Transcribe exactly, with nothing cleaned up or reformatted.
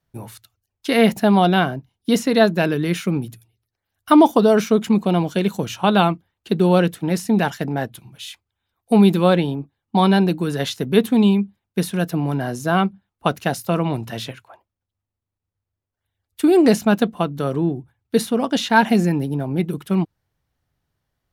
میافتاد که احتمالاً یه سری از دلایلش رو میدونید. اما خدا رو شکر میکنم و خیلی خوشحالم که دوباره تونستیم در خدمتتون باشیم. امیدواریم مانند گذشته بتونیم به صورت منظم پادکست‌ها رو منتشر کنیم. تو این قسمت پاددارو به سراغ شرح زندگی نامه دکتر